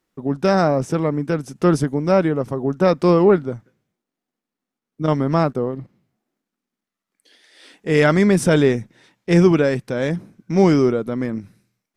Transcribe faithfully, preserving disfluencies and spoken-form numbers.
Facultad, hacer la mitad, del- todo el secundario, la facultad, todo de vuelta. No, me mato, boludo. Eh, a mí me sale, es dura esta, ¿eh? Muy dura también.